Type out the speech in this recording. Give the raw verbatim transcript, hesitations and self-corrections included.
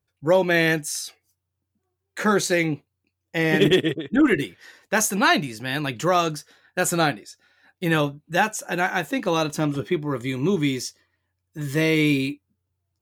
romance, cursing, and nudity. That's the nineties, man. Like drugs, that's the nineties. You know, that's, and I, I think a lot of times when people review movies, they